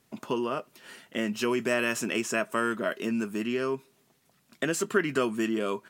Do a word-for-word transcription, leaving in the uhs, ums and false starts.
pull up. And Joey Badass and ASAP Ferg are in the video. And it's a pretty dope video.